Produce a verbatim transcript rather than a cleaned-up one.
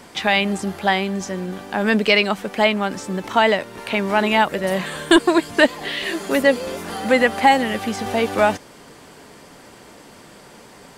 Trains and planes, and I remember getting off a plane once and the pilot came running out with a with a with a with a pen and a piece of paper after.